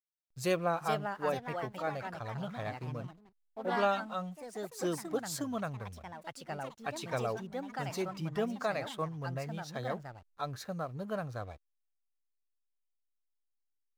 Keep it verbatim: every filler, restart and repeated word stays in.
जेब्ला आं वाइ-फाइखौ कानेक्ट खालामनो हायाखैमोन, अब्ला आं जोबोद सोमोनांदोंमोन। आथिखालाव मोनसे दिदोम कानेक्सन मोन्नायनि सायाव आं सोनारनो गोनां जाबाय।